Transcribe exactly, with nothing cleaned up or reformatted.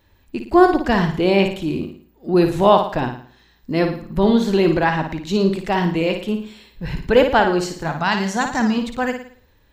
E quando Kardec o evoca, né, vamos lembrar rapidinho que Kardec preparou esse trabalho exatamente para